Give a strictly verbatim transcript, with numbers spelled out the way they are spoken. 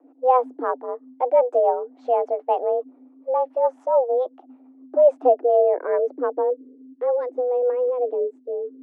Yes, Papa, a good deal, she answered faintly, and I feel so weak. Please take me in your arms, Papa. I want to lay my head against you.